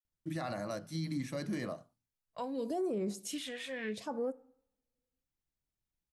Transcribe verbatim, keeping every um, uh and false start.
不下来了，记忆力衰退了。哦，我跟你其实是差不多